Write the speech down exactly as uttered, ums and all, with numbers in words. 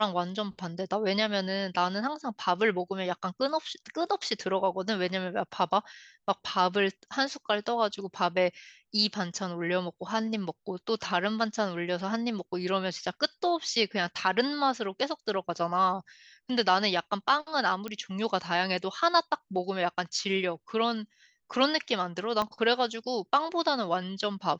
랑 완전 반대다. 왜냐면은 나는 항상 밥을 먹으면 약간 끝없이, 끝없이 들어가거든. 왜냐면 막 봐봐. 막 밥을 한 숟갈 떠가지고 밥에 이 반찬 올려 먹고 한 입 먹고 또 다른 반찬 올려서 한 입 먹고 이러면 진짜 끝도 없이 그냥 다른 맛으로 계속 들어가잖아. 근데 나는 약간 빵은 아무리 종류가 다양해도 하나 딱 먹으면 약간 질려. 그런, 그런 느낌 안 들어? 난 그래가지고 빵보다는 완전 밥.